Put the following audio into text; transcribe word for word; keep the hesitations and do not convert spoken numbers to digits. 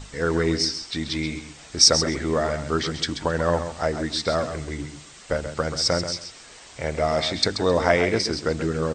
Airways G G is somebody who on version two point oh I reached out and we've been friends since. And uh, she took a little hiatus, has been doing her own